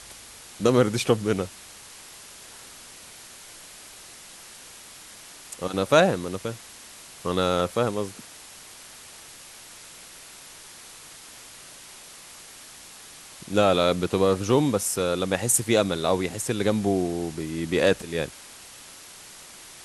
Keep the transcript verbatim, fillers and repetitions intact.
ده ما يرضيش ربنا. انا فاهم انا فاهم انا فاهم قصدي. لا لا، بتبقى في جوم بس لما يحس فيه امل او يحس اللي جنبه بي... بيقاتل يعني.